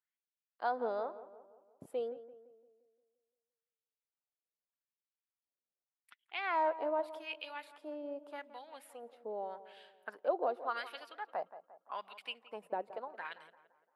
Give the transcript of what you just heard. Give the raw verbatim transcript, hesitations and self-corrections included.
Aham, sim. É, eu acho que eu acho que, que é bom, assim, tipo. Eu gosto, pelo menos, de fazer tudo a pé. Óbvio que tem, tem cidade que não dá, né?